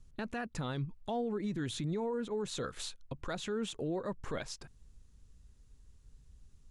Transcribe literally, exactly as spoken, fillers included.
At that time, all were either seigneurs or serfs, oppressors or oppressed.